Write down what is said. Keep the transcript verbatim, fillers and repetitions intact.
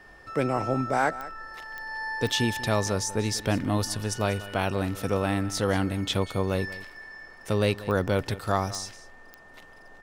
bring our home back. The chief tells us that he spent most of his life battling for the land surrounding Choco Lake, the lake we're about to cross.